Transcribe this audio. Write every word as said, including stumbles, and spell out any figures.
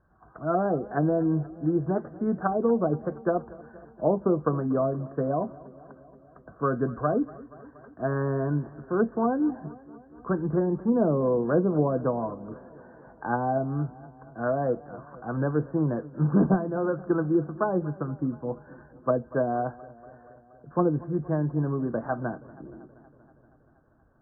All right, and then these next few titles I picked up also from a yard sale for a good price. And first one, Quentin Tarantino, Reservoir Dogs. Um, all right, I've never seen it. I know that's going to be a surprise to some people, but uh, it's one of the few Tarantino movies I have not seen.